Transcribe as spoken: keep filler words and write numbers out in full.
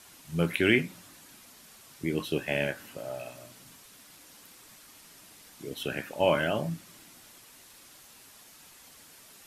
Mercury. We also have uh, we also have oil.